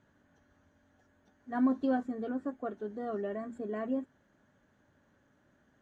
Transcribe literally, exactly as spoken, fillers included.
La motivación de los acuerdos de doble arancelaria